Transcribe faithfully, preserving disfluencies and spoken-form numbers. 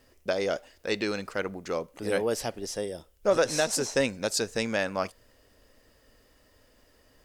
They uh, they do an incredible job. Because they're know? always happy to see you. No, that, and that's the thing. That's the thing, man. Like,